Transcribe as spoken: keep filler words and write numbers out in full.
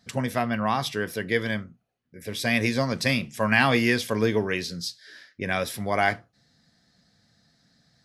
twenty-five man roster if they're giving him, if they're saying he's on the team. For now, he is for legal reasons, you know, it's from what I